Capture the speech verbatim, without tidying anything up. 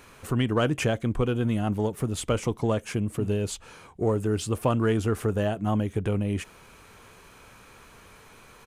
for me to write a check and put it in the envelope for the special collection for this, or there's the fundraiser for that, and I'll make a donation.